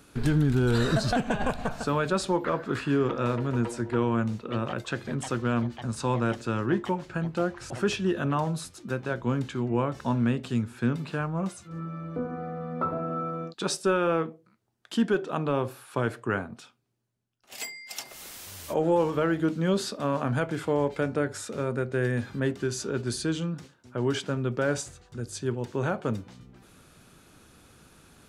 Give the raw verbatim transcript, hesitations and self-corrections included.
Give me the... So I just woke up a few uh, minutes ago and uh, I checked Instagram and saw that uh, Ricoh Pentax officially announced that they're going to work on making film cameras. Just uh, keep it under five grand. Overall, very good news. Uh, I'm happy for Pentax uh, that they made this uh, decision. I wish them the best. Let's see what will happen.